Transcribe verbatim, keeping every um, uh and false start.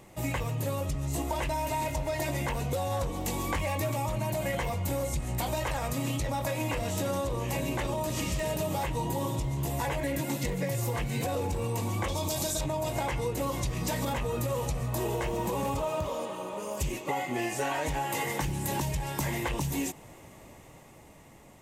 The control, super dollars, boy, I'm in control. Me and them all, I know they walk close. I better me, them a pay your show. And you know she's there, no back go home. I know they look at your face on the road. Oh, my God, I know what I follow. Check my follow. Oh, oh, oh, hip hop messiah. I know this.